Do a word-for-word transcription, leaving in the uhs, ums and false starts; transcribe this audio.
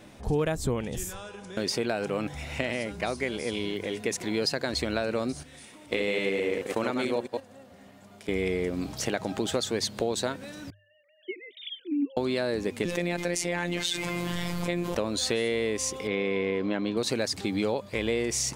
corazones. Ese ladrón, claro que el, el, el que escribió esa canción Ladrón eh, fue un amigo que se la compuso a su esposa, novia desde que él tenía trece años. Entonces eh, mi amigo se la escribió. Él es